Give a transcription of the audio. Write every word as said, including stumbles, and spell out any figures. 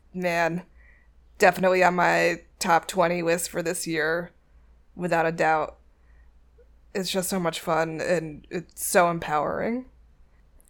man, definitely on my top twenty list for this year, without a doubt. It's just so much fun, and it's so empowering.